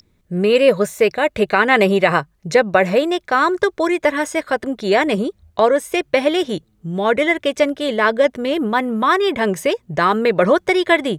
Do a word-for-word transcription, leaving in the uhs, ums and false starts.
मेरे गुस्से का ठिकाना नहीं रहा जब बढ़ई ने काम तो पूरी तरह से खत्म किया नहीं और उससे पहले ही मॉड्यूलर किचन की लागत में मनमाने ढंग से दाम में बढ़ोतरी कर दी।